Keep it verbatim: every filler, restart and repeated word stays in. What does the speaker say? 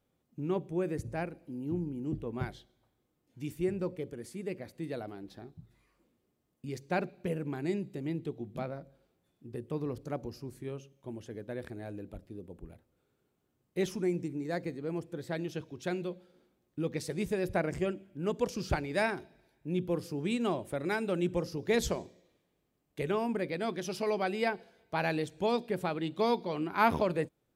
no puede estar ni un minuto más diciendo que preside Castilla-La Mancha y estar permanentemente ocupada de todos los trapos sucios como secretaria general del Partido Popular. Es una indignidad que llevemos tres años escuchando lo que se dice de esta región, no por su sanidad, ni por su vino, Fernando, ni por su queso. Que no, hombre, que no, que eso solo valía para el spot que fabricó con ajos de...